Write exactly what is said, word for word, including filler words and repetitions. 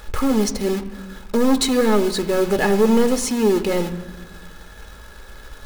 promised him only two hours ago that I would never see you again.